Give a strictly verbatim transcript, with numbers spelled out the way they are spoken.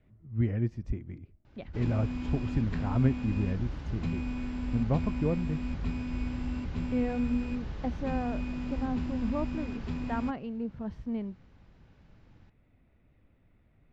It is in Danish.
reality-tv. Ja. Eller tog sin ramme i reality-tv. Men hvorfor gjorde den det? Øhm, altså, Generation Håbløs stammer egentlig fra sådan en